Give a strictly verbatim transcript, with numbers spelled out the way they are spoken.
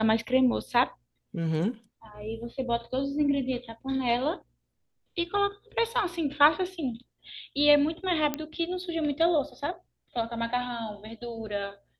mais cremoso, sabe? Uhum. Aí você bota todos os ingredientes na panela e coloca na pressão, assim, fácil assim. E é muito mais rápido que não suja muita louça, sabe? Coloca macarrão, verdura,